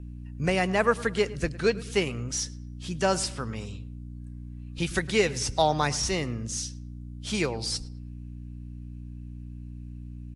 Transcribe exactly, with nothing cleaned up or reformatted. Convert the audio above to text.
May I never forget the good things he does for me. He forgives all my sins, heals